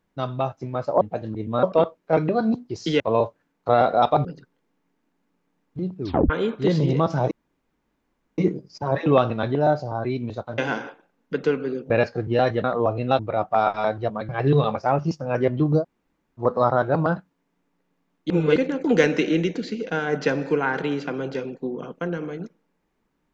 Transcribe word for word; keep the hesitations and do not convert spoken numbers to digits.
nambah si masa otot, panjang lima otot, kardio kan nipis. Iya. Kalau apa gitu. Nah, itu jadi sih. Minimal sehari sehari luangin aja lah, sehari misalkan. Ya, betul betul. Beres kerja jangan luangin lah berapa jam aja. Ngaji juga nggak masalah sih, setengah jam juga buat olahraga mah. Ya, mungkin aku gantiin itu sih uh, jamku lari sama jamku apa namanya